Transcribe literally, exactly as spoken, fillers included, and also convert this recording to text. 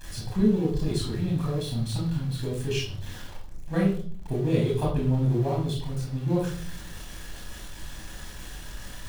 It's a queer little place where he and Carson sometimes go fishing, right away up in one of the wildest parts of New York.